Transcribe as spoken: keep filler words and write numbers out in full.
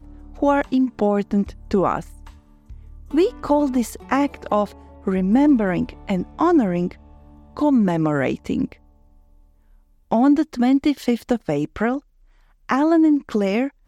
who are important to us. We call this act of remembering and honoring commemorating. On the twenty-fifth of April, Alan and Claire